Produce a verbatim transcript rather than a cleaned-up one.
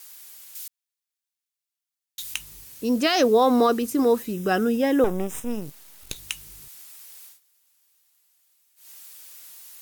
Ǹjẹ́ ìwọ mọ ibi tí mo fi ìgbànú yẹ́lò mi sí?